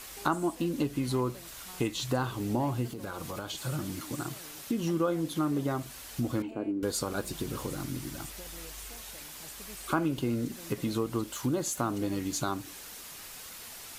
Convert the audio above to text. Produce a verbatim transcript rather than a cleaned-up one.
اما این اپیزود هجده ماهه که دربارش دارم میخونم. یه جورایی میتونم بگم مهمترین رسالتی که به خودم میدیدم. همین که این اپیزود رو تونستم بنویسم